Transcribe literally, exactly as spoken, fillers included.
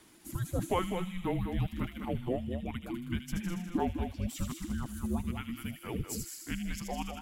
Three, four, five, you know, you know, depending on how long you want to commit to him, probably closer to three or four than anything else. And he's on